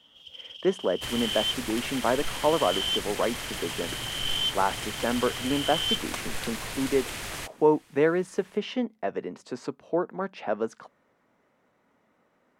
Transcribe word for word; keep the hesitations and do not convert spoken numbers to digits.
This led to an investigation by the Colorado Civil Rights Division. Last December, the investigation concluded, quote, "There is sufficient evidence to support Marcheva's claim